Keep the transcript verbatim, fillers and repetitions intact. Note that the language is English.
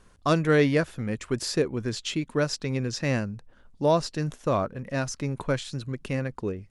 Andrei Yefimych would sit with his cheek resting in his hand, lost in thought and asking questions mechanically.